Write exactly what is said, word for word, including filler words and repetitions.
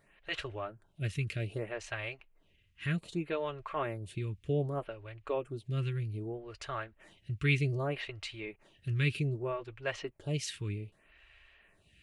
Little one, I think I hear her saying, how could you go on crying for your poor mother when God was mothering you all the time and breathing life into you and making the world a blessed place for you?